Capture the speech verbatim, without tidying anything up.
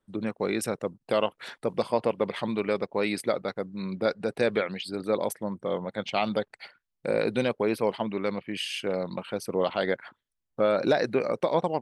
الدنيا كويسه. طب تعرف، طب ده خطر، ده بالحمد لله ده كويس، لا ده كان ده ده تابع مش زلزال اصلا، انت ما كانش عندك. آه، الدنيا كويسه والحمد لله ما فيش آه، مخاسر ولا حاجه. فلا الد- اه طبعا